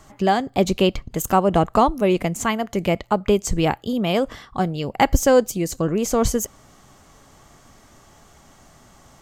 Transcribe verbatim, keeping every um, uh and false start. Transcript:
learn educate discover dot com, where you can sign up to get updates via email on new episodes, useful resources,